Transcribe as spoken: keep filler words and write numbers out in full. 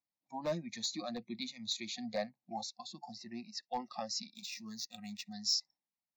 Brunei, which was still under British administration then, was also considering its own currency issuance arrangements.